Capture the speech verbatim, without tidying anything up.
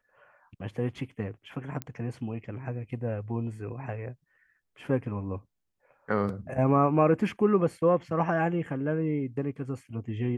ما اشتريتش كتاب، مش فاكر حتى كان اسمه ايه، كان حاجه كده بونز وحاجه، مش فاكر والله. اه. آه، ما ما قريتوش كله، بس هو بصراحه يعني خلاني اداني كذا استراتيجيه